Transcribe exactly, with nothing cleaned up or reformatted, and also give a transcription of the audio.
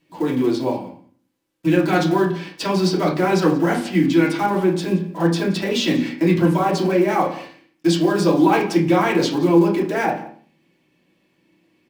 according to his law. We know God's word tells us about God as a refuge in a time of our temptation, and he provides a way out. This word is a light to guide us. We're going to look at that.